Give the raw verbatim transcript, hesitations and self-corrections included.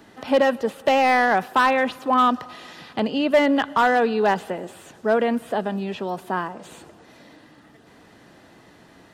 pit of despair, a fire swamp, and even R O U S's, rodents of unusual size.